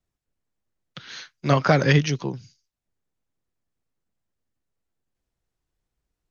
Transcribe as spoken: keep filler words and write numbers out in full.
Não, cara, é ridículo.